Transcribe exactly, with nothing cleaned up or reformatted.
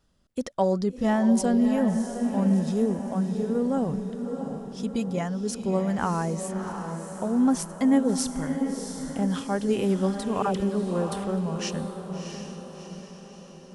It all depends on you, on you, on you alone. He began with glowing eyes, almost in a whisper, and hardly able to utter a word for emotion.